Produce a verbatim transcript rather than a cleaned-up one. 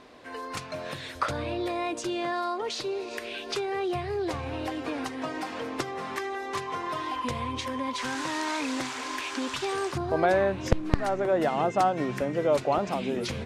快乐就是这样来的，远处的传来你飘过。我们到这个仰阿山女神这个广场这里，